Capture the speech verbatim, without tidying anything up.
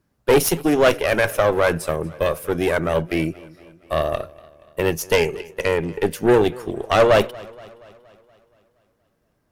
basically like N F L Red Zone, but for the M L B, uh, and it's daily, and it's really cool. I like